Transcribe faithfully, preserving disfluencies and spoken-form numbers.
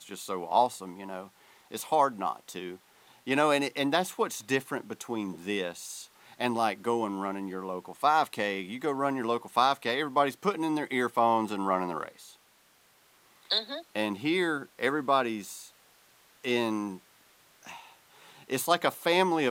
just so awesome, you know. It's hard not to, you know, and, it, and that's what's different between this and like going running your local five K. You go run your local five K, everybody's putting in their earphones and running the race. Mm-hmm. And here, everybody's in, it's like a family